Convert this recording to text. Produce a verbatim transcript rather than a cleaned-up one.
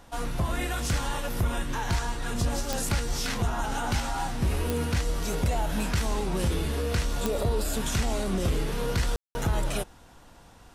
Boy, don't try to front, I, I know just, just what you are. You got me going, you're oh so charming.